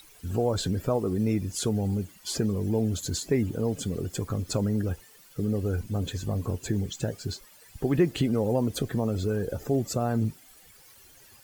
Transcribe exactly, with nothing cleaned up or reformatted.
voice, and we felt that we needed someone with similar lungs to Steve, and ultimately we took on Tom Ingley from another Manchester band called Too Much Texas. But we did keep Noel on. We took him on as a, a full-time